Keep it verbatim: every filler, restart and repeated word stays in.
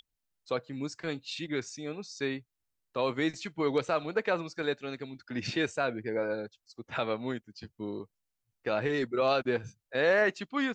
Só que música antiga, assim, eu não sei. Talvez, tipo, eu gostava muito daquelas músicas eletrônicas muito clichê, sabe? Que a galera, tipo, escutava muito, tipo, aquela Hey Brothers. É, tipo isso.